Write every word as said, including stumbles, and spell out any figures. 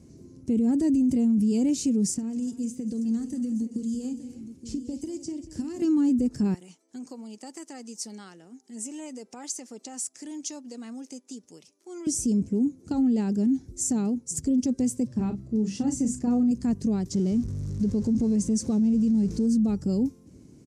Perioada dintre înviere și rusalii este dominată de bucurie și petreceri care mai de care. În comunitatea tradițională, în zilele de Paști se făcea scrânciop de mai multe tipuri. Unul simplu, ca un leagăn, sau scrânciop peste cap cu șase scaune ca troacele, după cum povestesc oamenii din Oituț, Bacău,